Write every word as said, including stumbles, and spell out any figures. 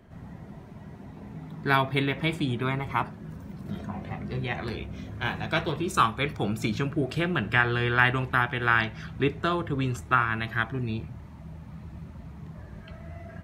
เราเพ้นเล็บให้ฟรีด้วยนะครับมีของแถมเยอะแยะเลยอ่าแล้วก็ตัวที่สองเป็นผมสีชมพูเข้มเหมือนกันเลยลายดวงตาเป็นลาย Little Twin Star นะครับรุ่นนี้